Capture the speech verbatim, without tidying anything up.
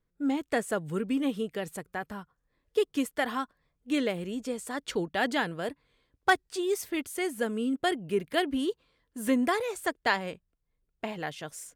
मैं तसव्वुर भी नहीं कर सकता था कि किस तरह गिलहरी जैसा छोटा जानवर पच्चीस फीट से ज़मीन पर गिर कर भी जिंदा रह सकता है। पहला शख्स